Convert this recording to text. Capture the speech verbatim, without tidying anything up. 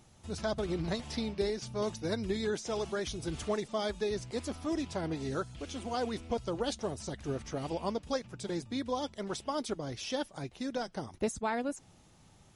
This happening in nineteen days, folks, then New Year's celebrations in twenty-five days. It's a foodie time of year, which is why we've put the restaurant sector of travel on the plate for today's B-Block, and we're sponsored by chef I Q dot com. This wireless